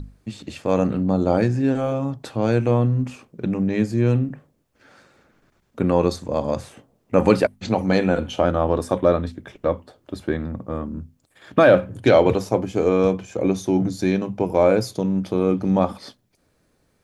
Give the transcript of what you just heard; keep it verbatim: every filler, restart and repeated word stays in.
Ich, ich war dann in Malaysia, Thailand, Indonesien. Genau, das war's. Da wollte ich eigentlich noch Mainland China, aber das hat leider nicht geklappt. Deswegen, ähm, naja, ja, aber das habe ich, äh, hab ich alles so gesehen und bereist und äh, gemacht.